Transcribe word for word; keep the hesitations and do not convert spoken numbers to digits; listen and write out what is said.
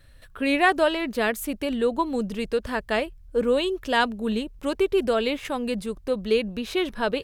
ক্রীড়া দলের জার্সিতে লোগো মুদ্রিত থাকায়, রোয়িং ক্লাবগুলি প্রতিটি দলের সঙ্গে যুক্ত ব্লেড বিশেষভাবে